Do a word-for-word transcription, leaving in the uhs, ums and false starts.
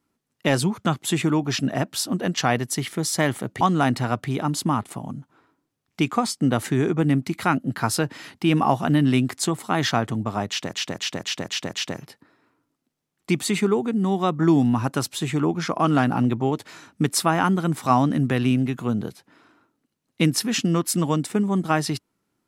Er sucht nach psychologischen Apps und entscheidet sich für Self-Online-Therapie am Smartphone. Die Kosten dafür übernimmt die Krankenkasse, die ihm auch einen Link zur Freischaltung bereitstellt. Die Psychologin Nora Blum hat das psychologische Online-Angebot mit zwei anderen Frauen in Berlin gegründet. Inzwischen nutzen rund fünfunddreißig